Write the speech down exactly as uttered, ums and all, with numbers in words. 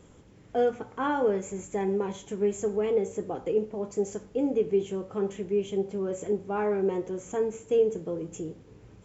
Earth Hours has done much to raise awareness about the importance of individual contribution towards environmental sustainability.